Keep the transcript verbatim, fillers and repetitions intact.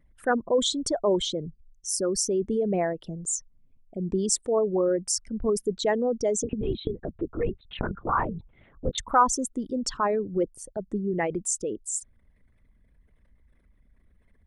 From ocean to ocean, so say the Americans. And these four words compose the general designation of the Great Trunk Line, which crosses the entire width of the United States.